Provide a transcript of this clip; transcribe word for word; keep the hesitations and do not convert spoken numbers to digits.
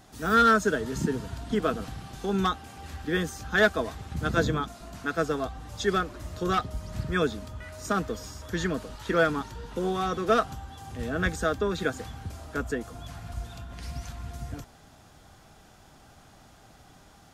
ななじゅうなな世代ベストイレブン、キーパーから本間、ディフェンス早川、中島、中澤、中盤戸田、明神、サントス、藤本、広山、フォワードが、えー、柳沢と平瀬、ガッツエイコ。